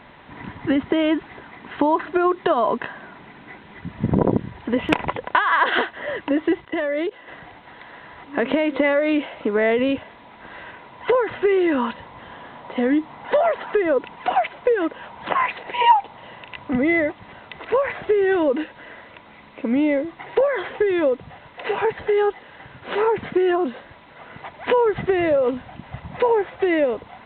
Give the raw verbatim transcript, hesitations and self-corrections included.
This is fourth-wheel dog. This is ah. This is Terry. Okay, Terry, you ready? Force field. Terry, force field. Force field. Force field. Come here. Force field. Come here. Force field. Force field. Force field. Force field. Force field.